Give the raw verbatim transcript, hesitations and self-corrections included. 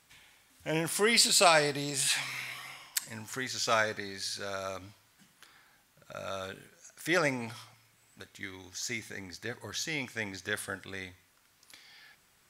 And in free societies, in free societies, uh, uh, feeling that you see things diff or seeing things differently